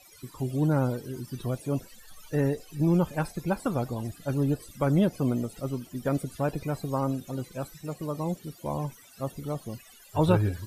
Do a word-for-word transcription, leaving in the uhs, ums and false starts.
die Corona-Situation, äh, nur noch erste Klasse-Waggons. Also jetzt bei mir zumindest. Also die ganze zweite Klasse waren alles erste Klasse-Waggons, das war erste Klasse. Außer,